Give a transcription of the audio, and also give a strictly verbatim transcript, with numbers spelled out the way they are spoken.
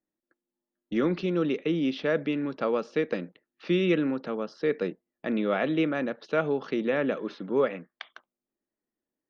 يمكن لأي شاب متوسط في المتوسط أن يعلم نفسه خلال أسبوع.